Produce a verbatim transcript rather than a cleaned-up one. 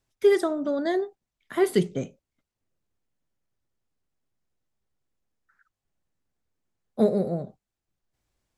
히트 정도는 할 수 있대. 어어어.